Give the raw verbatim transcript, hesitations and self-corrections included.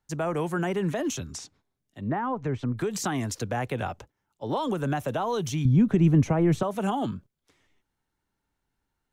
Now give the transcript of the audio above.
It's about overnight inventions. And now there's some good science to back it up, along with a methodology you could even try yourself at home.